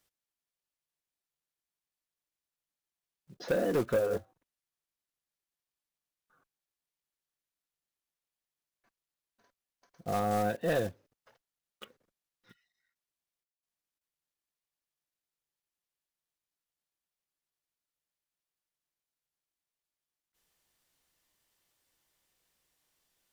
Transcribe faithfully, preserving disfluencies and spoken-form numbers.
Sério, cara? Ah, é.